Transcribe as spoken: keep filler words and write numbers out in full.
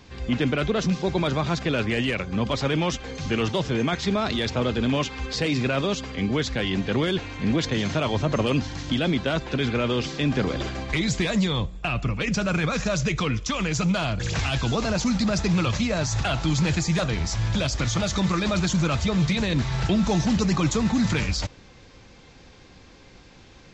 Y temperaturas un poco más bajas que las de ayer. No pasaremos de los doce de máxima y a esta hora tenemos seis grados en Huesca y en Teruel, en Huesca y en Zaragoza, perdón, y la mitad, tres grados en Teruel. Este año, aprovecha las rebajas de Colchones Aznar. Acomoda las últimas tecnologías a tus necesidades. Las personas con problemas de sudoración tienen un conjunto de colchón Coolfresh